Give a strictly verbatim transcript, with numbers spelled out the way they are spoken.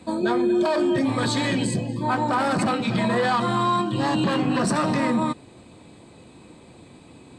ng counting machines at taas ang iginayak upang masakin